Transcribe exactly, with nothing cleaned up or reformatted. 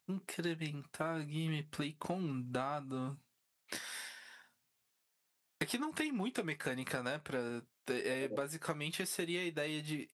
Incrementar gameplay com dado. É que não tem muita mecânica, né? Pra, é, basicamente seria a ideia de